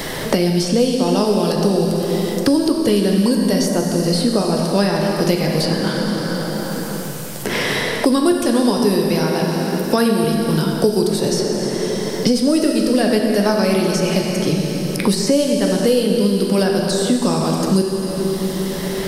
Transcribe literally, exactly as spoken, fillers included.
ja mis leiva lauale toob, tundub teile mõtestatud ja sügavalt vajaliku tegevusena. Kui ma mõtlen oma töö peale, vaimulikuna koguduses, siis muidugi tuleb ette väga erilisi hetki, kus see, mida ma teen, tundub olevat sügavalt mõt-